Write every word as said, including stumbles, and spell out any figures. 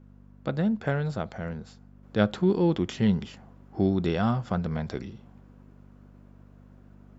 But then parents are parents. They are too old to change who they are fundamentally.